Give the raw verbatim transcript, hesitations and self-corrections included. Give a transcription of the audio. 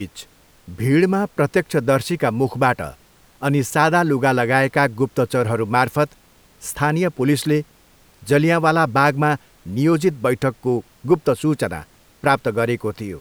बीच भिडमा प्रत्यक्षदर्शीका मुखबाट अनि सादा लुगा लगाएका गुप्तचरहरूमार्फत स्थानीय पुलिसले जलियाँवाला बागमा नियोजित बैठकको गुप्त सूचना प्राप्त गरेको थियो।